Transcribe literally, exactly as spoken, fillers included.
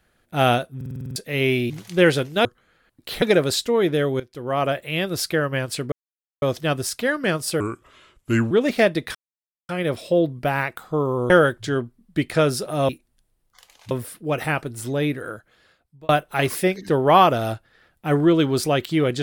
Uh, a there's another nugget of a story there with Dorada and the Scaramancer both. Now the Scaramancer, they really had to kind of hold back her character because of of what happens later. But I think Dorada, I really was like you. I just